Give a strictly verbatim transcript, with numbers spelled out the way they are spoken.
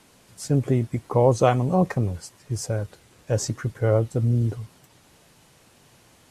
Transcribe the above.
"Simply because I'm an alchemist," he said, as he prepared the meal.